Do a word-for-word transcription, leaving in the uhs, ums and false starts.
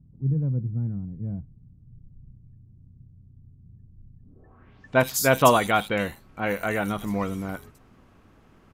We did have a designer on it, yeah. That's that's all I got there. I, I got nothing more than that.